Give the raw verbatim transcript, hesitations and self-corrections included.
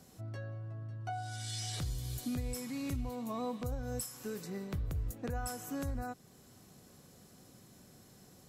मेरी मोहब्बत तुझे रास ना